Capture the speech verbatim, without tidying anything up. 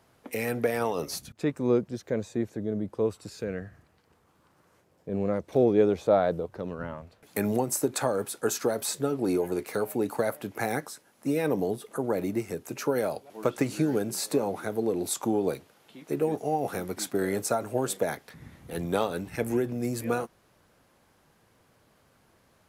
and balanced. Take a look, just kind of see if they're going to be close to center. And when I pull the other side, they'll come around. And once the tarps are strapped snugly over the carefully crafted packs, the animals are ready to hit the trail. But the humans still have a little schooling. They don't all have experience on horseback, and none have ridden these mountains.